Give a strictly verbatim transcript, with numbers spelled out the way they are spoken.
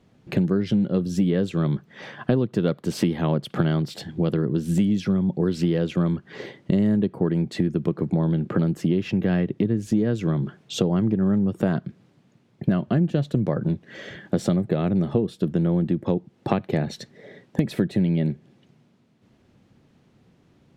conversion of Zeezrom. I looked it up to see how it's pronounced, whether it was Zeezrom or Zeezrom, and according to the Book of Mormon pronunciation guide, it is Zeezrom, so I'm going to run with that. Now, I'm Justin Barton, a son of God and the host of the Know and Do po- podcast. Thanks for tuning in.